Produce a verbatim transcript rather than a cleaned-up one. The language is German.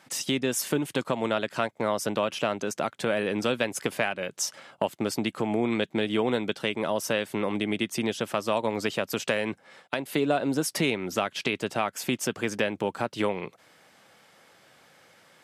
Jedes fünfte kommunale Krankenhaus in Deutschland ist aktuell insolvenzgefährdet. Oft müssen die Kommunen mit Millionenbeträgen aushelfen, um die medizinische Versorgung sicherzustellen. Ein Fehler im System, sagt Städtetags-Vizepräsident Burkhard Jung.